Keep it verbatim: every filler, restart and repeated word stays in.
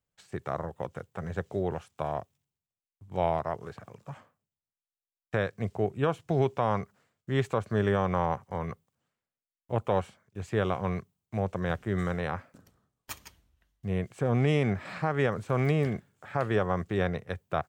sitä rokotetta, niin se kuulostaa vaaralliselta. Se, niin kuin, jos puhutaan viisitoista miljoonaa on otos ja siellä on muutamia kymmeniä, niin se on niin häviävä, se on niin häviävän pieni, että